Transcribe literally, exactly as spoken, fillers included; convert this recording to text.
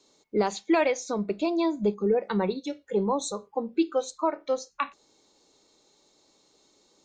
Las flores son pequeñas de color amarillo cremoso con picos cortos, áfidos.